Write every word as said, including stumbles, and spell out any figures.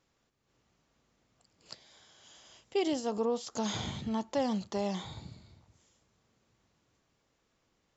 перезагрузка на тнт